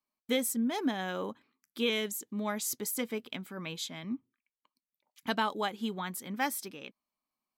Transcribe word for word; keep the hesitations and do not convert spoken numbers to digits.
This memo gives more specific information about what he wants investigated.